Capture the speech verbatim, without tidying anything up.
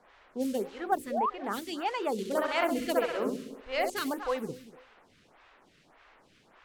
உங்க இருவர் சண்டைக்கு நாங்க ஏன் ஐயா இவ்வளவு நேரம் நிற்க வேண்டும்? பேசாமல் போய்விடும்.